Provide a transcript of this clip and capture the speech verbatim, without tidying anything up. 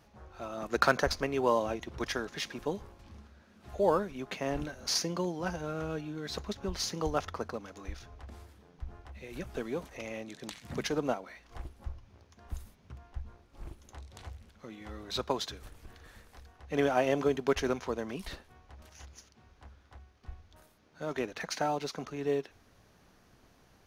Uh, the context menu will allow you to butcher fish people, or you can single, uh, you're supposed to be able to single left click them, I believe. Uh, yep, there we go, and you can butcher them that way. Or you're supposed to. Anyway, I am going to butcher them for their meat. Okay, the textile just completed.